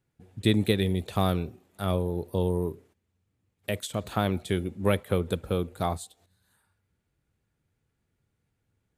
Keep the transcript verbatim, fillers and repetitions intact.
didn't get any time or, or extra time to record the podcast.